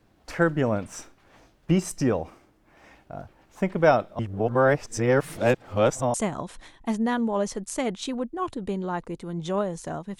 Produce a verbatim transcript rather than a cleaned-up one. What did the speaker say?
turbulence, bestial. Uh, think about self, as Nan Wallace had said, she would not have been likely to enjoy herself if